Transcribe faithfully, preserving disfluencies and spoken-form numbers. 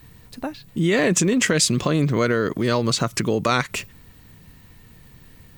to that? Yeah, it's an interesting point whether we almost have to go back